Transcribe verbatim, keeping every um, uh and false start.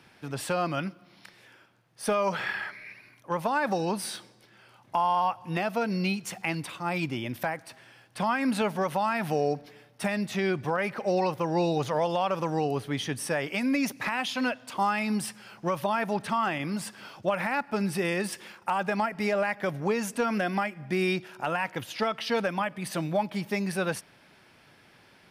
of the sermon. So, revivals are never neat and tidy. In fact, times of revival tend to break all of the rules, or a lot of the rules, we should say. In these passionate times, revival times, what happens is uh, there might be a lack of wisdom, there might be a lack of structure, there might be some wonky things that are